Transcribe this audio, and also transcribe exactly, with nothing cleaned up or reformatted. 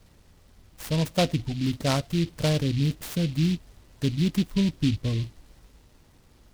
Sono stati pubblicati tre remix di "The Beautiful People".